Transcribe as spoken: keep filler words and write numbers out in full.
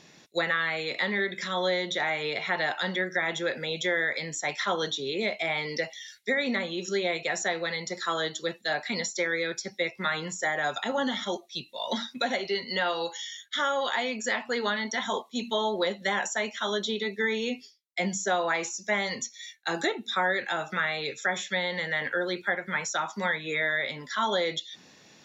When I entered college, I had an undergraduate major in psychology, and very naively, I guess I went into college with the kind of stereotypic mindset of, I want to help people, but I didn't know how I exactly wanted to help people with that psychology degree. And so I spent a good part of my freshman and then early part of my sophomore year in college